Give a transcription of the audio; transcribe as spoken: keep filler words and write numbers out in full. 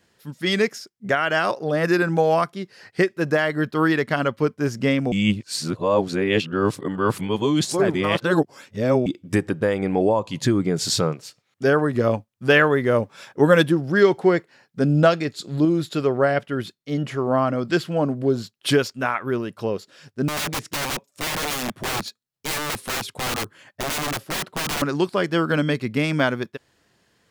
from Phoenix, got out, landed in Milwaukee, hit the dagger three to kind of put this game away. Yeah, did the thing in Milwaukee too against the Suns. There we go. There we go. We're going to do real quick. The Nuggets lose to the Raptors in Toronto. This one was just not really close. The Nuggets got up forty-nine points in the first quarter. And in the fourth quarter, when it looked like they were going to make a game out of it,